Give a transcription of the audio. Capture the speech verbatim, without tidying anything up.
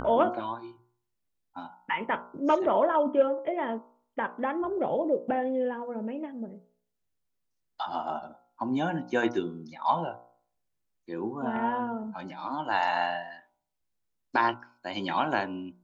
Ủa coi à. Bạn tập bóng rổ lâu chưa? Ý là tập đánh bóng rổ được bao nhiêu lâu rồi, mấy năm rồi? Ờ, không nhớ nữa, chơi từ nhỏ rồi. Kiểu wow. uh, hồi nhỏ là ba, tại hồi nhỏ là